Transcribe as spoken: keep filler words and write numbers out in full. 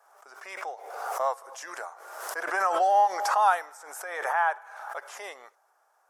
for the people of Judah. It had been a long time since they had had a king.